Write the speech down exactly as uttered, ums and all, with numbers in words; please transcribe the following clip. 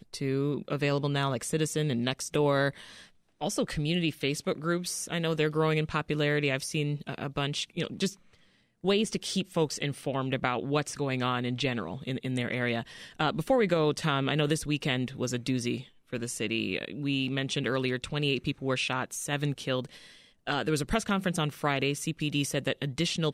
to available now, like Citizen and Nextdoor. Also, community Facebook groups. I know they're growing in popularity. I've seen a bunch, you know, just ways to keep folks informed about what's going on in general in, in their area. Uh, before we go, Tom, I know this weekend was a doozy for the city. We mentioned earlier twenty-eight people were shot, seven killed. Uh, there was a press conference on Friday. C P D said that additional